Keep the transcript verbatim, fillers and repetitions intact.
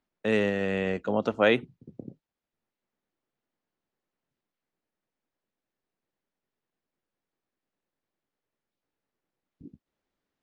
Eh, ¿cómo te fue ahí?